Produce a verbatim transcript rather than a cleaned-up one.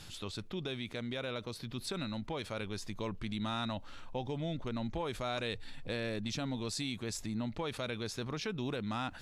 Se tu devi cambiare la Costituzione non puoi fare questi colpi di mano, o comunque non puoi fare eh, diciamo così questi non puoi fare queste procedure, ma